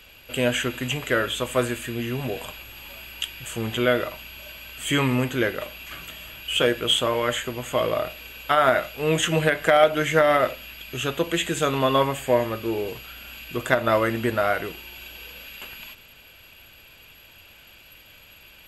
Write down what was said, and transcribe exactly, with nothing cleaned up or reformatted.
Quem achou que o Jim Carrey só fazia filme de humor. Foi muito legal. Filme muito legal. Isso aí, pessoal, acho que eu vou falar. Ah, um último recado, eu já, eu já tô pesquisando uma nova forma do, do canal N Binário.